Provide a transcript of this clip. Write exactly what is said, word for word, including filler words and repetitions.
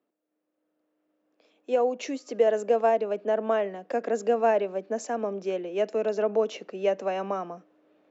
Я учусь тебя разговаривать нормально как разговаривать на самом деле я твой разработчик и я твоя мама